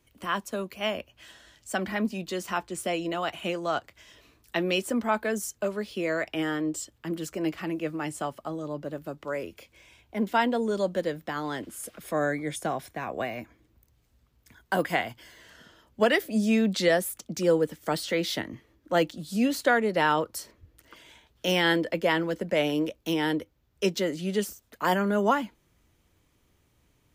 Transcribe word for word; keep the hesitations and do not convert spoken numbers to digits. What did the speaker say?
That's okay. Sometimes you just have to say, you know what? Hey, look, I've made some progress over here, and I'm just going to kind of give myself a little bit of a break and find a little bit of balance for yourself that way. Okay. What if you just deal with frustration? Like you started out and again with a bang, and it just, you just, I don't know why.